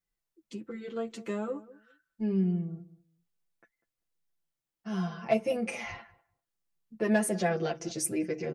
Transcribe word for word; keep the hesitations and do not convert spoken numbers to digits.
deeper you'd like to go? Hmm. Oh, I think the message I would love to just leave with your